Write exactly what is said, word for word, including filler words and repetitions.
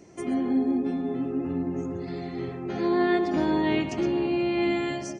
And my tears